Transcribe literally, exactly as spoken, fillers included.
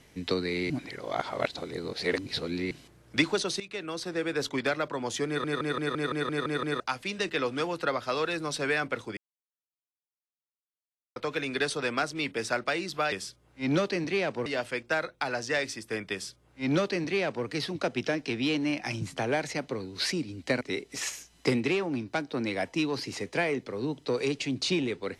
de Monero Baja, Bartoledo, Sergi, Solí. Dijo eso sí que no se debe descuidar la promoción a fin de que los nuevos trabajadores no se vean perjudicados. Que el ingreso de más MIPES al país va a no tendría por qué afectar a las ya existentes. No tendría porque es un capital que viene a instalarse a producir internamente. Tendría un impacto negativo si se trae el producto hecho en Chile, por